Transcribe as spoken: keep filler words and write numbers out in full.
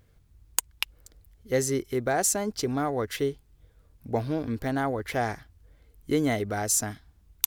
Yɛdze ebaasa nkyɛmu awɔtwe bɔ ho mpɛn awɔtwe a yenya ebaasa.